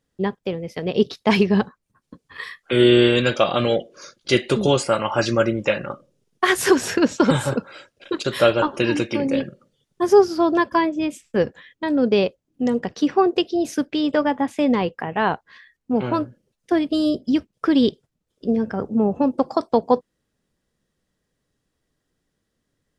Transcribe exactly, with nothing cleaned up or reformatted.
なってるんですよね、液体が。えー、なんかあの、ジェットコースターの始まりみたいな。あ、そうそうそうそう。ちょっと上がってる時みたいな。あ、そうそう、そんな感じです。なので、なんか基本的にスピードが出せないから、もう本当にゆっくり、なんかもう本当コトコト